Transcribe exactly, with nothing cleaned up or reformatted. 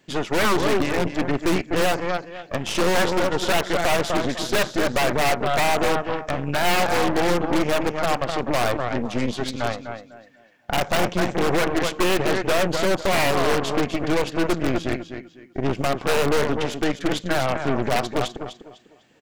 Jesus rose again to defeat death and show us that the sacrifice was accepted by God the Father. And now, O Lord, we have the promise of life in Jesus' name. I thank you for what your Spirit has done so far, Lord, speaking to us through the music. It is my prayer, Lord, that you speak to us now through the gospel.